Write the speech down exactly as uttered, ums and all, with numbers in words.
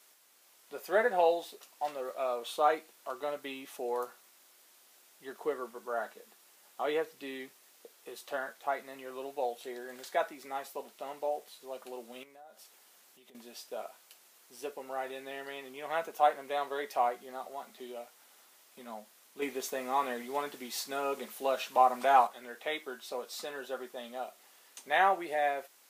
The threaded holes on the uh, sight are going to be for your quiver bracket. All you have to do is turn, tighten in your little bolts here, and it's got these nice little thumb bolts, like little wing nuts. You can just uh, zip them right in there, man, and you don't have to tighten them down very tight. You're not wanting to, uh, you know, leave this thing on there. You want it to be snug and flush bottomed out, and they're tapered so it centers everything up. Now we have